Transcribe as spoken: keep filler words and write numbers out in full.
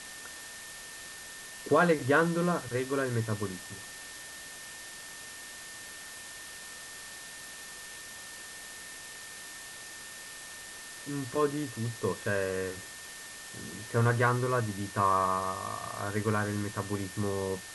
Quale ghiandola regola il metabolismo? Un po' di tutto, cioè c'è una ghiandola adibita a regolare il metabolismo